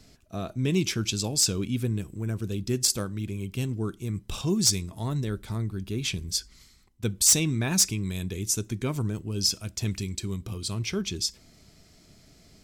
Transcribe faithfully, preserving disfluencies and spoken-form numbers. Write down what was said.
Uh, many churches also, even whenever they did start meeting again, were imposing on their congregations the same masking mandates that the government was attempting to impose on churches.